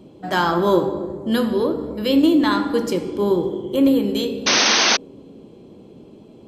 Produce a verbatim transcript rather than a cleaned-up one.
बताओ నువ్వు విని నాకు చెప్పు. In Hindi,